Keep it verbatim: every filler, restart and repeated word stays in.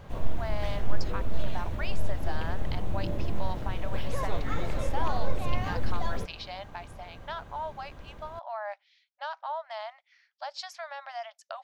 when we're talking about racism and white people find a way to center themselves in that conversation by saying not all white people or not all men, let's just remember that it's